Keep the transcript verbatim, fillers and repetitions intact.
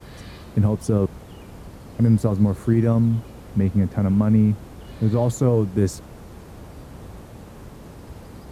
in hopes of giving themselves more freedom, making a ton of money. There's also this